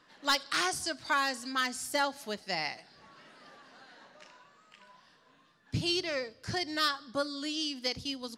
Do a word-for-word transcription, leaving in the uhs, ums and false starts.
Like, I surprised myself with that. Peter could not believe that he was